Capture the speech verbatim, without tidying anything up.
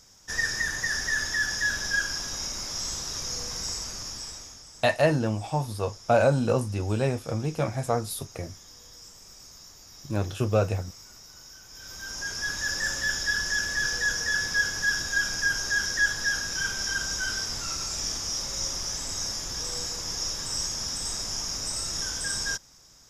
أقل محافظة، أقل قصدي ولاية في أمريكا من حيث عدد السكان. يلا شوف بقى دي حاجة.